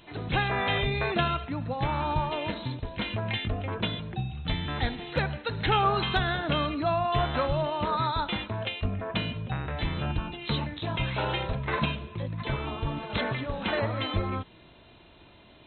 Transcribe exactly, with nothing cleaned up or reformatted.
Paint up your walls and flip the cosign on your door. Check your hate at the door. Check your hate.